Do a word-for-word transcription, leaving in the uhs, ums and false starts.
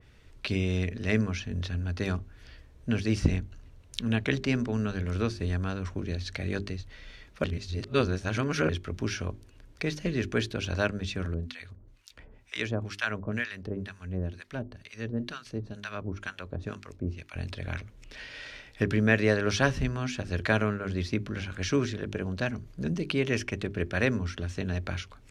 que leemos en San Mateo, nos dice: en aquel tiempo uno de los doce, llamados Judas Iscariotes, fue al doce, les propuso: ¿qué estáis dispuestos a darme si os lo entrego? Ellos se ajustaron con él en treinta monedas de plata, y desde entonces andaba buscando ocasión propicia para entregarlo. El primer día de los ácimos se acercaron los discípulos a Jesús y le preguntaron: ¿dónde quieres que te preparemos la cena de Pascua?